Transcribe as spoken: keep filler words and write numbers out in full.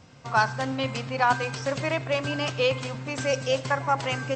कासगंज में बीती रात एक सिरफिरे प्रेमी ने एक युवती से एक तरफा प्रेम के